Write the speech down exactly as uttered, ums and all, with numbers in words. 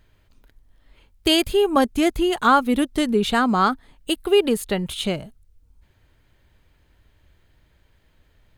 તેથી મધ્યથી આ વિરુદ્ધ દિશામાં ઇક્વિડિસ્ટન્ટ છે.